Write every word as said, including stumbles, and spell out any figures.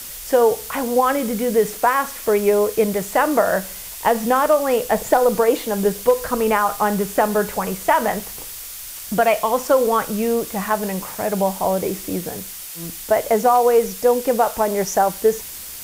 So I wanted to do this fast for you in December as not only a celebration of this book coming out on December twenty-seventh, but I also want you to have an incredible holiday season. But as always, don't give up on yourself. This